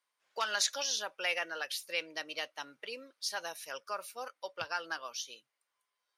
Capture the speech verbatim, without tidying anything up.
Quan les coses apleguen a l'extrem de mirar tan prim, s'ha de fer el cor fort o plegar el negoci.